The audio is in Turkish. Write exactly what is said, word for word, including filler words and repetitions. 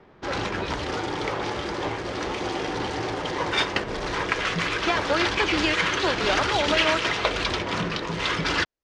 Ya boyutta bir yırtık oluyor ama olay o.